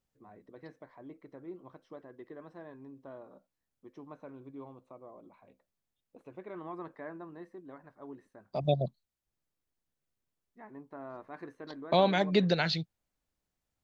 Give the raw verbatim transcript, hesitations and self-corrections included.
مع- تبقى كده اسمك حليت كتابين وما خدتش وقت قد كده، مثلا ان انت بتشوف مثلا الفيديو وهو متسرع ولا حاجه. بس الفكره ان معظم الكلام ده مناسب لو احنا في اول السنه. اه. يعني انت في اخر السنه دلوقتي اه، معاك يعتبر. جدا. عشان